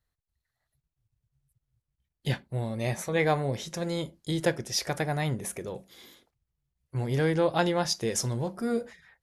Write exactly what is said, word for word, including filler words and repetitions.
いや、もうね、それがもう人に言いたくて仕方がないんですけど、もういろいろありまして、その僕